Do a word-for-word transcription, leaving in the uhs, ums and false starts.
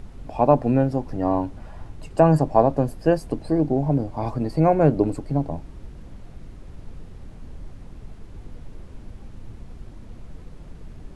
받아보면서 그냥 직장에서 받았던 스트레스도 풀고 하면, 아, 근데 생각만 해도 너무 좋긴 하다.